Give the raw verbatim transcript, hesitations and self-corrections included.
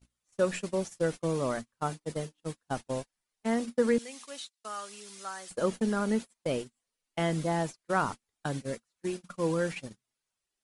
sociable circle or a confidential couple, and the relinquished volume lies open on its face and as dropped under extreme coercion.